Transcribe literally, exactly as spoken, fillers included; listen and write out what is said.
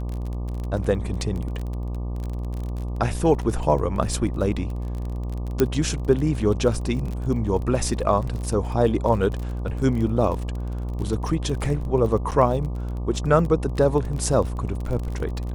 and then continued. I thought with horror, my sweet lady, that you should believe your Justine, whom your blessed aunt had so highly honoured, and whom you loved, was a creature capable of a crime which none but the devil himself could have perpetrated.